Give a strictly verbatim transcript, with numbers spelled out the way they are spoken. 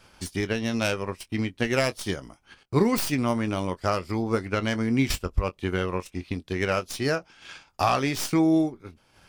insistiranje na evropskim integracijama. Rusi nominalno kažu uvek da nemaju ništa protiv evropskih integracija, ali su